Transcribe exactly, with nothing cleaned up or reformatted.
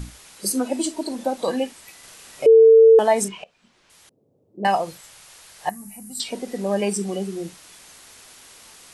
بس ما بحبش الكتب اللي بتقعد تقول لك انالايز الحاجه. لا قصدي انا ما بحبش حته اللي هو لازم ولازم